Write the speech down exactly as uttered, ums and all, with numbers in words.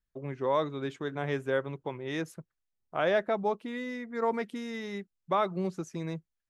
alguns jogos, eu deixo ele na reserva no começo. Aí acabou que virou meio que bagunça, assim, né?